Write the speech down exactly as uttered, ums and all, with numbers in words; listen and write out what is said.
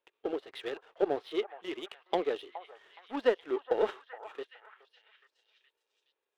homosexuel, romancier, lyrique, engagé. Vous êtes le off du festival.